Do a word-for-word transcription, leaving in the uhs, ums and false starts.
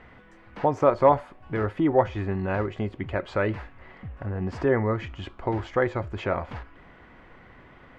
Once that's off, there are a few washers in there which need to be kept safe, and then the steering wheel should just pull straight off the shaft.